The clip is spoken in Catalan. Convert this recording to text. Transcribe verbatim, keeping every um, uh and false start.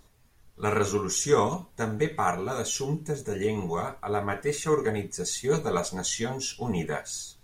La resolució també parla d'assumptes de llengua a la mateixa Organització de les Nacions Unides.